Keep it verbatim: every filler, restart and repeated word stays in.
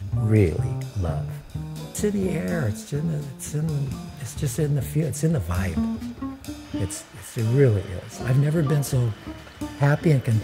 really love. It's in the air. It's in the, it's in it's just in the feel. It's in the vibe. It's, it's it really is. I've never been so happy and content.